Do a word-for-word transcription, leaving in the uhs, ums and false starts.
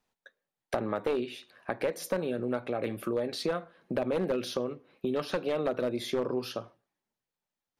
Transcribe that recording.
Tanmateix, aquests tenien una clara influència de Mendelssohn i no seguien la tradició russa.